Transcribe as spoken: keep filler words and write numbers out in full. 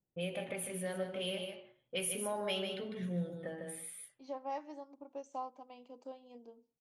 E tá precisando ter esse momento juntas. E já vai avisando pro pessoal também que eu tô indo.